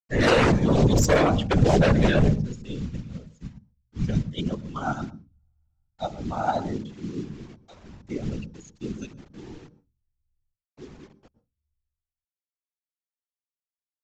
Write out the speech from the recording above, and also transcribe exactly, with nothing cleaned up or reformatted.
É, sei lá, tipo, criança, assim, já tem alguma, alguma área de algum tema de pesquisa que tu